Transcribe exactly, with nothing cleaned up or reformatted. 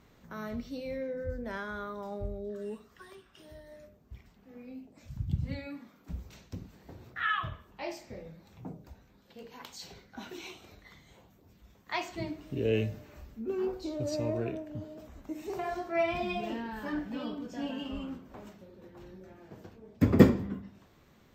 I'm here now. Three, two, ow! Ice cream. Okay, catch. Okay. Ice cream. Yay. Let's celebrate. Celebrate yeah. something. No,